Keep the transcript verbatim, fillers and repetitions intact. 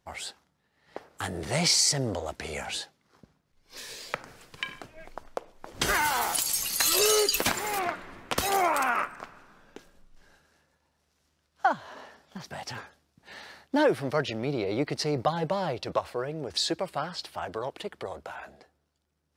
And this symbol appears. Ah, that's better. Now from Virgin Media you could say bye-bye to buffering with super-fast fibre optic broadband.